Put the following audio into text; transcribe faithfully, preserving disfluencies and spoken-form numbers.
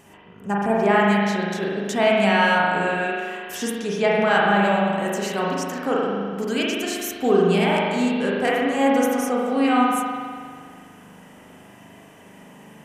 naprawiania czy, czy uczenia y, wszystkich, jak ma, mają coś robić, tylko budujecie coś wspólnie i pewnie dostosowując